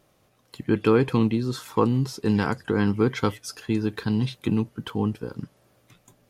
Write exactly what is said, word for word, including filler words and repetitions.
Die Bedeutung dieses Fonds in der aktuellen Wirtschaftskrise kann nicht genug betont werden.